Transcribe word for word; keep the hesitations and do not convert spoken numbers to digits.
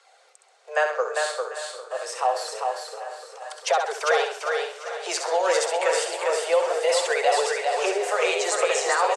members, members of his household. Chapter three, he's glorious because he revealed the mystery that was hidden for ages, but is now